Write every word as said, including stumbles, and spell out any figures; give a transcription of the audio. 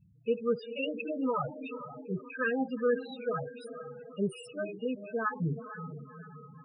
It was faintly marked with triangular stripes and slightly flattened.